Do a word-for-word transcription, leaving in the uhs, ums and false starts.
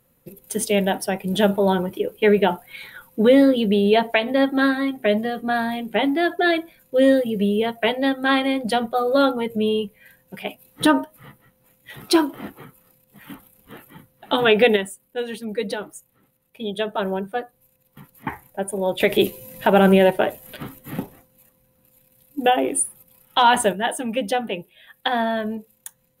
to stand up so I can jump along with you. Here we go. Will you be a friend of mine, friend of mine, friend of mine? Will you be a friend of mine and jump along with me? Okay, jump, jump. Oh my goodness, those are some good jumps. Can you jump on one foot? That's a little tricky. How about on the other foot? Nice. Awesome. That's some good jumping. Um,